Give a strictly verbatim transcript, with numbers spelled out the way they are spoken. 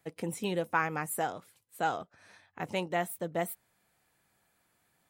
continue to find myself. So I think that's the best